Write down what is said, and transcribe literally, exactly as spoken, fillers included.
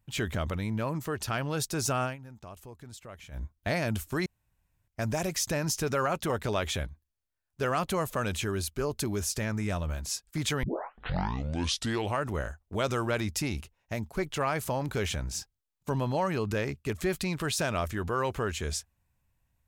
Furniture company known for timeless design and thoughtful construction, and free, and that extends to their outdoor collection. Their outdoor furniture is built to withstand the elements, featuring steel hardware, weather-ready teak, and quick-dry foam cushions. For Memorial Day, get fifteen percent off your Burrow purchase